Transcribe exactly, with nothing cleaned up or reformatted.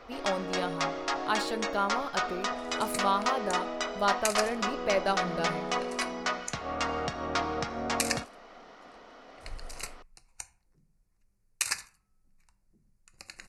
ਵੀ ਆਉਂਦੀਆਂ ਹਨ, ਆਸ਼ੰਕਾਵਾਂ ਅਤੇ ਅਫਵਾਹਾਂ ਦਾ ਵਾਤਾਵਰਣ ਵੀ ਪੈਦਾ ਹੁੰਦਾ ਹੈ।